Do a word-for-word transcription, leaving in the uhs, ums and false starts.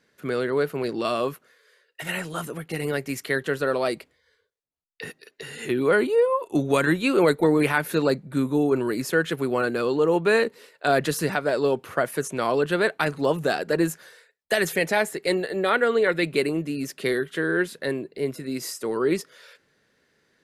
familiar with and we love. And then I love that we're getting like these characters that are like, who are you? What are you? And like where we have to like Google and research if we want to know a little bit, uh, just to have that little preface knowledge of it. I love that. That is that is fantastic. And not only are they getting these characters and into these stories,